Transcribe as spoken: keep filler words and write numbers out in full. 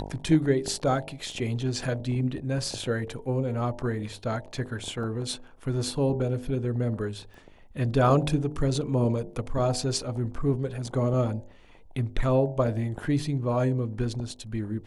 The two great stock exchanges have deemed it necessary to own and operate a stock ticker service for the sole benefit of their members, and down to the present moment, the process of improvement has gone on, impelled by the increasing volume of business to be reported.